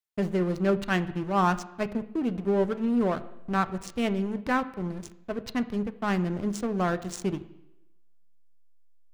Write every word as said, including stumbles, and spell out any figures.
As there was no time to be lost, I concluded to go over to New York, notwithstanding the doubtfulness of attempting to find them in so large a city.